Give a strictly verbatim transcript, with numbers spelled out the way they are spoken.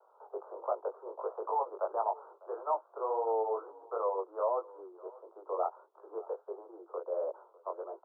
e cinquantacinque secondi. Parliamo del nostro libro di oggi che si intitola Giulietta e Federico ed è ovviamente